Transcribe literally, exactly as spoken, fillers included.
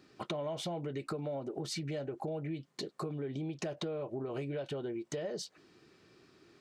Pourtant, l'ensemble des commandes, aussi bien de conduite comme le limitateur ou le régulateur de vitesse,